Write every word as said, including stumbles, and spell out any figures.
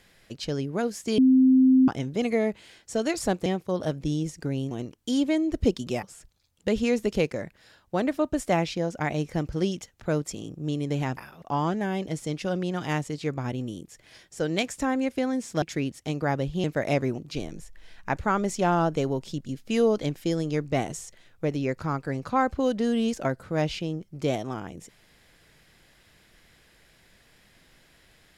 like chili roasted and vinegar. So there's something full of these green and even the picky gals. But here's the kicker. Wonderful pistachios are a complete protein, meaning they have all nine essential amino acids your body needs. So next time you're feeling slow treats and grab a hint for everyone, gems. I promise y'all they will keep you fueled and feeling your best, whether you're conquering carpool duties or crushing deadlines.